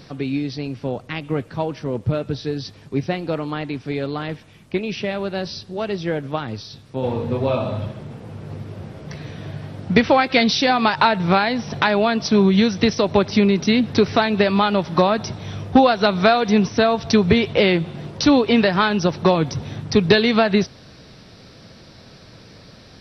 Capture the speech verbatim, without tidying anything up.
I'll be using for agricultural purposes. We thank God Almighty for your life. Can you share with us, what is your advice for the world? Before I can share my advice, I want to use this opportunity to thank the man of God who has availed himself to be a tool in the hands of God to deliver this